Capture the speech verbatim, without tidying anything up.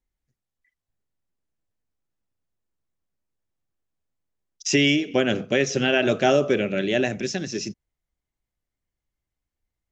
Sí, bueno, puede sonar alocado, pero en realidad las empresas necesitan